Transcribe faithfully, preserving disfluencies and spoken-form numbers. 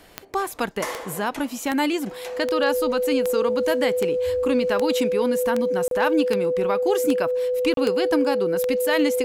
Паспорты за профессионализм, который особо ценится у работодателей. Кроме того, чемпионы станут наставниками у первокурсников. Впервые в этом году на специальности